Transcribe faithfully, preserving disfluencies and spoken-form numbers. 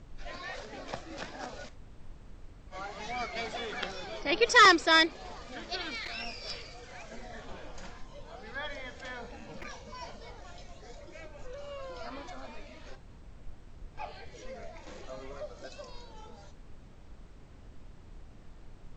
Take your time, son.